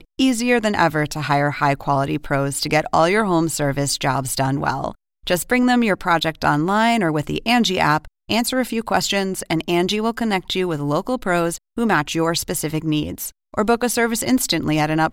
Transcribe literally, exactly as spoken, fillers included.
easier than ever to hire high-quality pros to get all your home service jobs done well. Just bring them your project online or with the Angie app, answer a few questions, and Angie will connect you with local pros who match your specific needs. Or book a service instantly at an